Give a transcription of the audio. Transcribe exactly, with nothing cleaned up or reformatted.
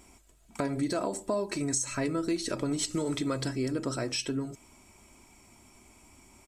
Beim Wiederaufbau ging es Heimerich aber nicht nur um die materielle Bereitstellung.